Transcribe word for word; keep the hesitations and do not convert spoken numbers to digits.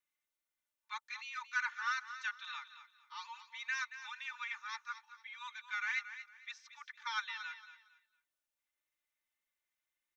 बकरी ओकर हाथ चटलक आ ओ बिना धोने ओहि हाथक उपयोग करैत बिस्कुट खा लेलक।